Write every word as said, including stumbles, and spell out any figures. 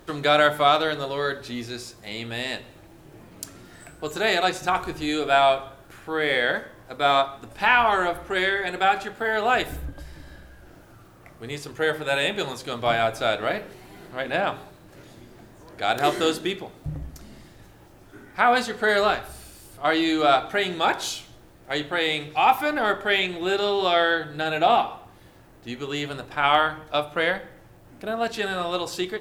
From God our Father and the Lord Jesus, amen. Well, today I'd like to talk with you about prayer, about the power of prayer, and about your prayer life. We need some prayer for that ambulance going by outside, right? Right now. God help those people. How is your prayer life? Are you uh, praying much? Are you praying often, or praying little or none at all? Do you believe in the power of prayer? Can I let you in on a little secret?